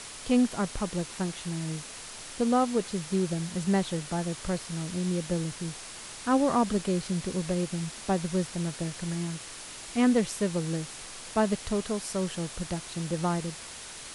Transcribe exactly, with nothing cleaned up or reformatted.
Kings are public functionaries. The love which is due them is measured by their personal amiability, our obligation to obey them by the wisdom of their commands, and their civil list by the total social production divided.